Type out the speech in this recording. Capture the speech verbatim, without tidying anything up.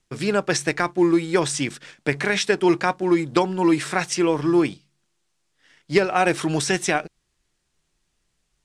vină peste capul lui Iosif, pe creștetul capului Domnului fraților lui. El are frumusețea